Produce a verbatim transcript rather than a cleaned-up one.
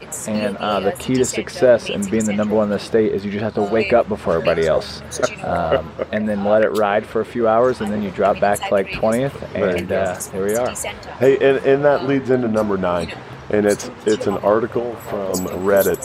And uh, the key to success and being the number one in the state is you just have to wake up before everybody else, um, and then let it ride for a few hours, and then you drop back to like twentieth, and uh, here we are. Hey, and, and that leads into number nine, and it's it's an article from Reddit